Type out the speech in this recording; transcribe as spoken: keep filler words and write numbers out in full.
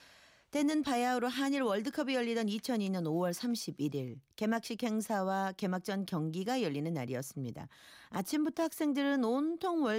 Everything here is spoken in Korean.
때는 바야흐로 한일 월드컵이 열리던 이천이년 오월 삼십일일 개막식 행사와 개막전 경기가 열리는 날이었습니다. 아침부터 학생들은 온통 월